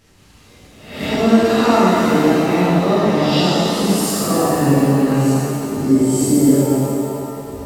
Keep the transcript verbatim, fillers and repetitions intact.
Dydd Sul.